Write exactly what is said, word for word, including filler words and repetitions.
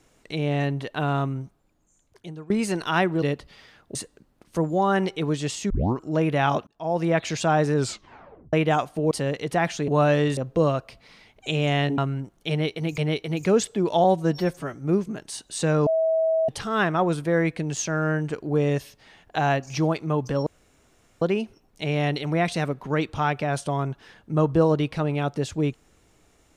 And um, and the reason I really did it was, for one, it was just super laid out. All the exercises laid out for it. It's actually was a book, and um, and it and it and it, and it goes through all the different movements. So at the time, I was very concerned with uh, joint mobility, and and we actually have a great podcast on mobility coming out this week.